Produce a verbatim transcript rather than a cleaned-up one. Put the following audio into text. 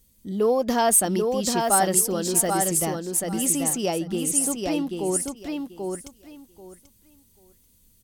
ಲೋಧಾ ಸಮಿತಿ ಶಿಫಾರಸು ಅನುಸರಿಸಿದ ಬಿಸಿಸಿಐಗೆ ಸುಪ್ರೀಂ ಕೋರ್ಟ್